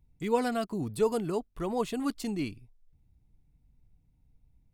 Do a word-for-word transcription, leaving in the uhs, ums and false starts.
ఇవాళ్ళ నాకు ఉద్యోగంలో ప్రమోషన్ వచ్చింది.